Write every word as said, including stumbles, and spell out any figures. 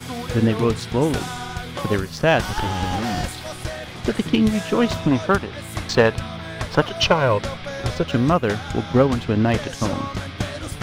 Then they rose slowly, for they were sad that they had land. But the king rejoiced when he heard it, and said, "Such a child, with such a mother, will grow into a knight at home."